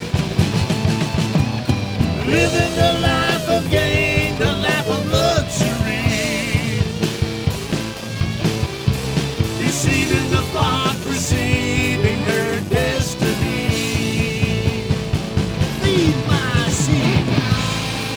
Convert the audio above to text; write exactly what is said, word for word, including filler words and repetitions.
Living the life of gain, the life of luxury, deceiving the thought, receiving her destiny. Feed my seed.